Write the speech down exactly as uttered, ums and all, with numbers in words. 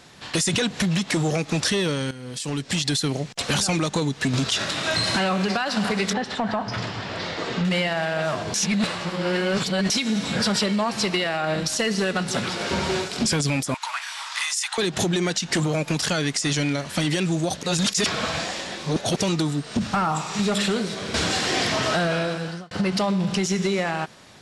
Et c'est quel public que vous rencontrez euh, sur le pitch de Sevran? Il ressemble à quoi votre public? Alors de base, on fait des treize trente ans. Mais euh, euh, essentiellement, c'est des euh, seize vingt-cinq. seize vingt-cinq. Et c'est quoi les problématiques que vous rencontrez avec ces jeunes-là? Enfin, ils viennent vous voir, contentes de vous. Ah, plusieurs choses. Euh, dans un premier temps, donc les aider à